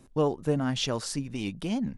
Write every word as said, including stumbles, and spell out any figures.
Well, then I shall see thee again.